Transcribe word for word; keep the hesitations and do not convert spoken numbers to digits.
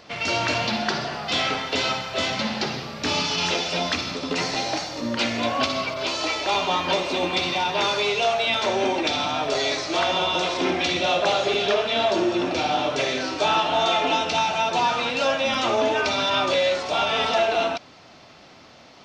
Vamos a consumir a Babilonia una vez más. Vamos a consumir a Babilonia una vez. Vamos a ablandar a Babilonia una vez. Vamos a